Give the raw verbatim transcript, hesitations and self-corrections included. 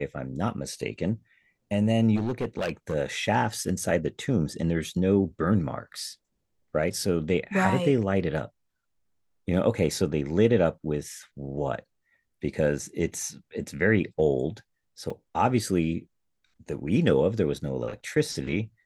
if I'm not mistaken. And then you look at like the shafts inside the tombs and there's no burn marks, right? So they, right. how did they light it up? You know, okay, so they lit it up with what? Because it's it's very old. So obviously that we know of, there was no electricity.